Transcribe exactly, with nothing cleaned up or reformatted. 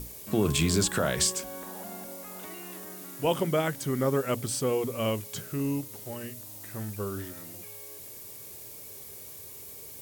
full of Jesus Christ. Welcome back to another episode of Two Point Conversion.